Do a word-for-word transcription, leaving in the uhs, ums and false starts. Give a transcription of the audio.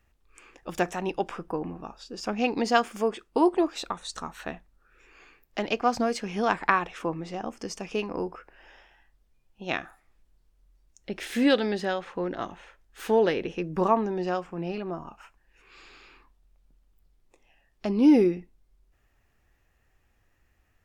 Of dat ik daar niet opgekomen was. Dus dan ging ik mezelf vervolgens ook nog eens afstraffen. En ik was nooit zo heel erg aardig voor mezelf. Dus dat ging ook... Ja. Ik vuurde mezelf gewoon af. Volledig. Ik brandde mezelf gewoon helemaal af. En nu...